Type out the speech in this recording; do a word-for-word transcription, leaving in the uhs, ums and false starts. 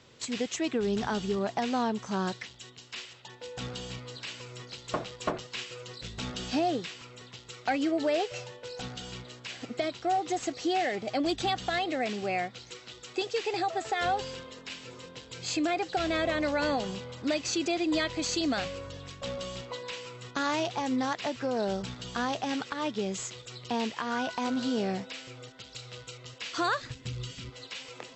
to the triggering of your alarm clock. Hey, are you awake? That girl disappeared, and we can't find her anywhere. Think you can help us out? She might have gone out on her own, like she did in Yakushima. I am not a girl. I am Aigis, and I am here. Huh?